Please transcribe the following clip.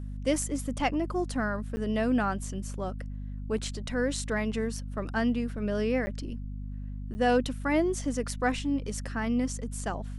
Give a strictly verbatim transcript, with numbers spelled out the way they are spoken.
This is the technical term for the no-nonsense look, which deters strangers from undue familiarity, though to friends his expression is kindness itself.